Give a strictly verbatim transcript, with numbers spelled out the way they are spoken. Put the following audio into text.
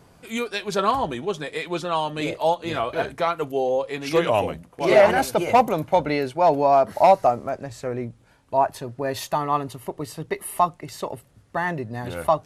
You, it was an army, wasn't it? It was an army, yeah, on, you yeah, know, yeah. going to war in a Street uniform. Army. Quite yeah, and that's the yeah. problem probably as well. Where I, I don't necessarily like to wear Stone Island to football. It's a bit fug. It's sort of branded now. Yeah. It's fug